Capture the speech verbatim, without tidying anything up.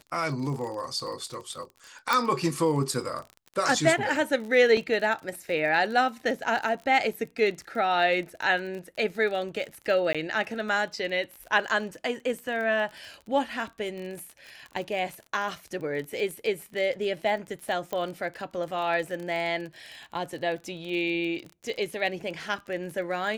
I love all that sort of stuff. So I'm looking forward to that. That's I bet it has a really good atmosphere. I love this. I, I bet it's a good crowd and everyone gets going. I can imagine it's and and is, is there a what happens? I guess afterwards is is the, the event itself on for a couple of hours and then I don't know. Do you do, is there anything happens around